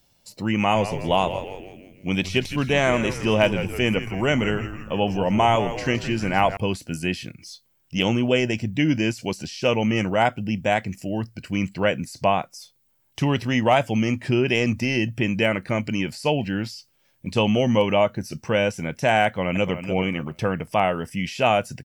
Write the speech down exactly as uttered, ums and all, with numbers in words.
It's three miles of lava. When the chips were down, they still had to defend a perimeter of over a mile of trenches and outpost positions. The only way they could do this was to shuttle men rapidly back and forth between threatened spots. Two or three riflemen could and did pin down a company of soldiers until more MODOK could suppress an attack on another point and return to fire a few shots at the